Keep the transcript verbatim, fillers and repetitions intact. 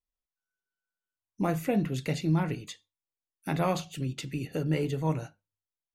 My friend was getting married, and asked me to be her maid of honor.